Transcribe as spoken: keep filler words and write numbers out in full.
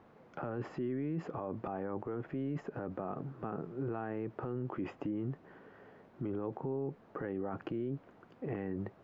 A series of biographies about Mak Lai Peng Christine, Miloko Peraki, and